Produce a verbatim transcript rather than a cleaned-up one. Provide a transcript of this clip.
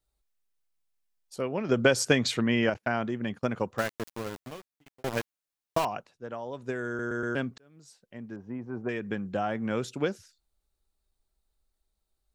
So one of the best things for me I found even in clinical practice was most people had thought that all of their symptoms and diseases they had been diagnosed with